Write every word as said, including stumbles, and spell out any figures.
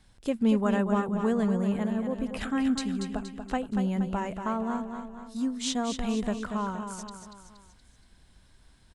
Give me what I want willingly, and I will be kind to you, but fight me, and by Allah, you shall pay the cost.